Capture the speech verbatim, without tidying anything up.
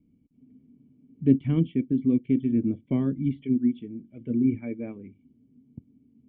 The township is located in the far eastern region of the Lehigh Valley.